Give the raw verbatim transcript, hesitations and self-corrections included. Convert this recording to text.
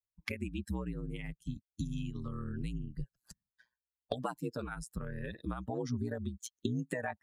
kedy vytvoril nejaký e-learning. Oba tieto nástroje vám pomôžu vyrobiť interakt